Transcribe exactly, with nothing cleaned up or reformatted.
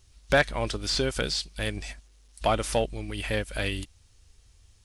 back onto the surface, and by default when we have a